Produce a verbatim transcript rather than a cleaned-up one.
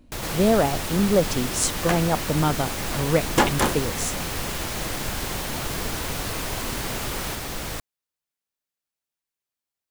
Thereat in Letty sprang up the mother, erect and fierce.